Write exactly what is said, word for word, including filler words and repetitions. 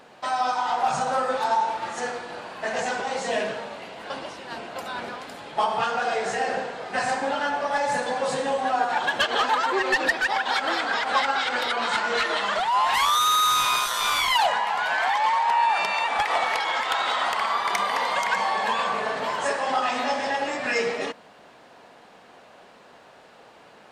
Uh, Ambassador, uh, sir, nagkasama kayo, sir? Pampanga kayo, sir? Nasa Bulacan pa kayo, sir? Pupusin yung mga...